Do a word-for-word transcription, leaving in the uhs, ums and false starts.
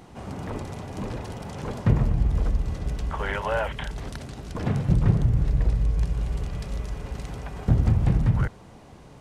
Clear left.